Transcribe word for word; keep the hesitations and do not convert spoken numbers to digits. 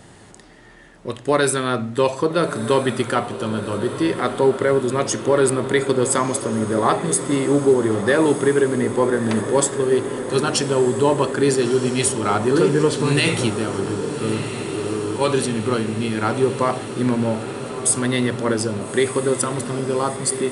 Od poreza na dohodak, dobiti, kapitalne dobiti, a to u prevodu znači porez na prihode od samostalnih delatnosti, ugovori o delu, privremeni i povremeni poslovi. To znači da u doba krize ljudi nisu radili, neki deo ljudi, određeni broj nije radio, pa imamo smanjenje poreza na prihode od samostalnih delatnosti.